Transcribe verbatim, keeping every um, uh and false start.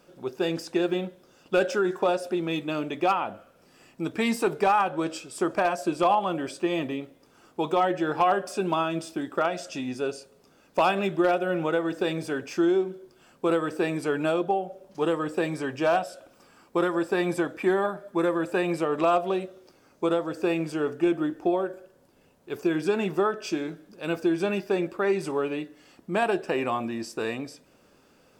With thanksgiving, let your requests be made known to God. And the peace of God, which surpasses all understanding, will guard your hearts and minds through Christ Jesus. Finally, brethren, whatever things are true, whatever things are noble, whatever things are just, whatever things are pure, whatever things are lovely, whatever things are of good report, if there's any virtue, and if there's anything praiseworthy, meditate on these things.